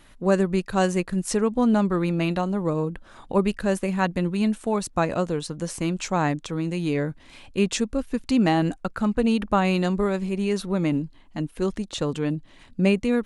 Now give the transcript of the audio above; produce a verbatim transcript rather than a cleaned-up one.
whether because a considerable number remained on the road or because they had been reinforced by others of the same tribe during the year, a troop of fifty men, accompanied by a number of hideous women and filthy children, made their